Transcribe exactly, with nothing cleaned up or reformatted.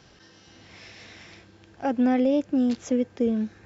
однолетние цветы